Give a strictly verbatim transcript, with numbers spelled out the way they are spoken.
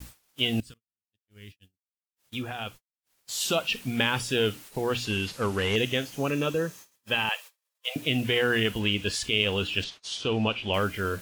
in some situations, you have such massive forces arrayed against one another that in- invariably the scale is just so much larger